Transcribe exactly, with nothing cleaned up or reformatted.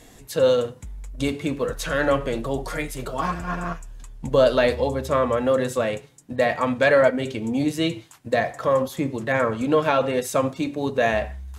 to get people to turn up and go crazy, go ah. But like over time, I noticed like that I'm better at making music that calms people down. You know how there's some people that